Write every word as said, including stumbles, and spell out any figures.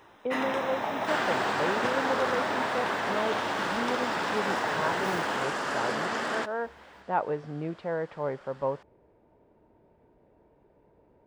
in the relationship and later in the relationship, and I really didn't have any good guidance for her. That was new territory for both